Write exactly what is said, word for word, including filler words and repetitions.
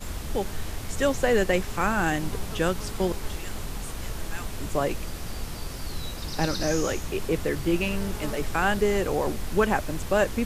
People still say that they find jugs full of gems in the mountains. Like, I don't know, like if they're digging and they find it or what happens, but people